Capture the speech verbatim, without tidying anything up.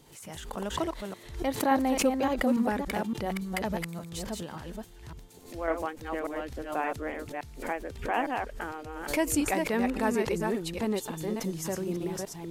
ሲያሽቆለቆሉ ኤርትራና ኢትዮጵያ ግንባር ቀደም ቀበኞች ተብለዋል። ከዚህ ቀደም ጋዜጠኞች በነጻነት እንዲሰሩ የሚያስ